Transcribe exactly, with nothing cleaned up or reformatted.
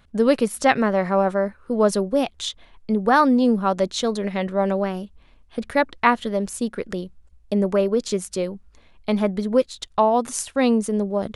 The wicked stepmother, however, who was a witch, and well knew how the children had run away, had crept after them secretly, in the way witches do, and had bewitched all the springs in the wood.